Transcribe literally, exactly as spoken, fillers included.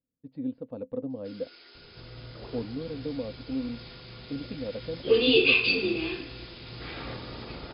ചികിത്സ ഫലപ്രദമായില്ല. ഒന്നോ രണ്ടോ മാസത്തിനുള്ളിൽ എനിക്ക് നടക്കാൻ